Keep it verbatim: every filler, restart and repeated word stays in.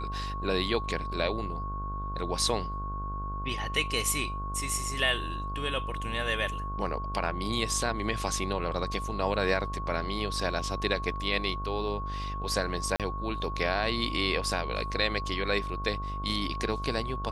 la de Joker, la uno, el Guasón. Fíjate que sí, sí, sí, sí, la, tuve la oportunidad de verla. Bueno, para mí esa a mí me fascinó, la verdad que fue una obra de arte para mí, o sea, la sátira que tiene y todo, o sea, el mensaje oculto que hay, y, o sea, créeme que yo la disfruté y creo que el año pasado